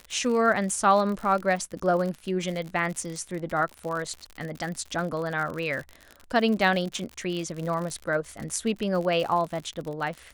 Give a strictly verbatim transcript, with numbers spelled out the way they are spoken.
Sure and solemn progress, the glowing fusion advances through the dark forest and the dense jungle in our rear, cutting down ancient trees of enormous growth and sweeping away all vegetable life.